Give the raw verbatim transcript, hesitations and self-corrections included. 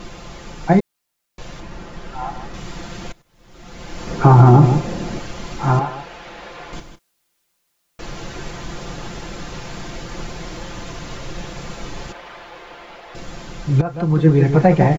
हाँ हाँ हाँ। लग तो मुझे भी है, पता है क्या है,